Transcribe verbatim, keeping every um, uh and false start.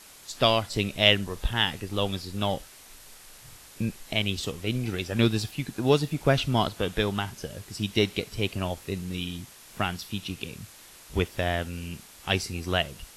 starting Edinburgh pack as long as there's not any sort of injuries. I know there's a few, there was a few question marks about Bill Mata because he did get taken off in the France-Fiji game with um, icing his leg.